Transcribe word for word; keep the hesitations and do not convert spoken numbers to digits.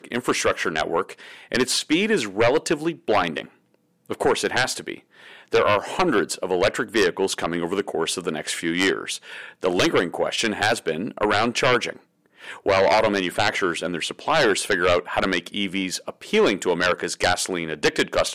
infrastructure network, and its speed is relatively blinding. Of course, it has to be. There are hundreds of electric vehicles coming over the course of the next few years. The lingering question has been around charging. While auto manufacturers and their suppliers figure out how to make E Vs appealing to America's gasoline-addicted customers,